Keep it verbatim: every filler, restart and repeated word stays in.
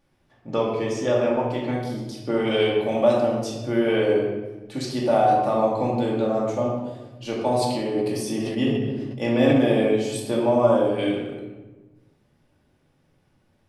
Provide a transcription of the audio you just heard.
Donc, euh, s'il y a vraiment quelqu'un qui, qui peut euh, combattre un petit peu euh, tout ce qui est à, à l'encontre de Donald Trump, je pense que, que c'est lui. Et même, euh, justement, euh,